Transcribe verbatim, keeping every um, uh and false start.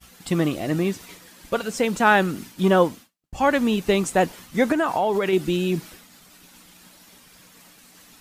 too many enemies. But at the same time, you know, part of me thinks that you're gonna already be